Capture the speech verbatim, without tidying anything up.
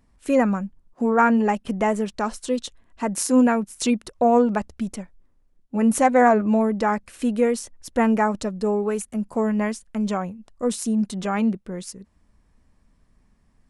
Philemon, who ran like a desert ostrich, had soon outstripped all but Peter. When several more dark figures sprang out of doorways and corners and joined, or seemed to join, the pursuit.